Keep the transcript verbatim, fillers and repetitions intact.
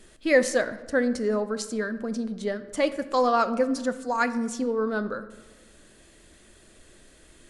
Here, sir, turning to the overseer and pointing to Jim, take the fellow out and give him such a flogging as he will remember.